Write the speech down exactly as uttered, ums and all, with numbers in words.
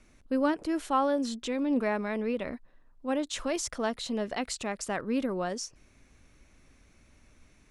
We went through Follen's German grammar and Reader. What a choice collection of extracts that Reader was.